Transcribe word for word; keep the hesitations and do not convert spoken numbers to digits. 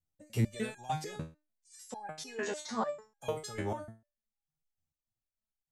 Can you get it locked in? For a period of time. Oh, tell me more.